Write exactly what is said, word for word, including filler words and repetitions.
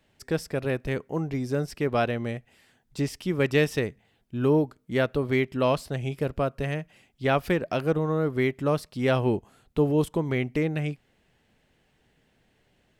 discuss कर रहे थे उन रीज़न्स के बारे में जिसकी वजह से लोग या तो वेट लॉस नहीं कर पाते हैं या फिर अगर उन्होंने वेट लॉस किया हो तो वो उसको मेंटेन नहीं